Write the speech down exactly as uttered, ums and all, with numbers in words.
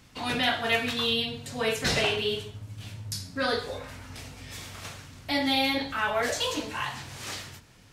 ornament, whatever you need, toys for baby. Really cool. And then our changing pad.